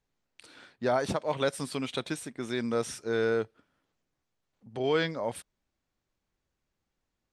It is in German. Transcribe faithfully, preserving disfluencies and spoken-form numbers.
Ja, ich habe auch letztens so eine Statistik gesehen, dass äh, Boeing auf